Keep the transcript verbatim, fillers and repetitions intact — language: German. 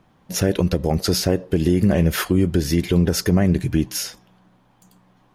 Zeit und der Bronzezeit belegen eine frühe Besiedlung des Gemeindegebiets.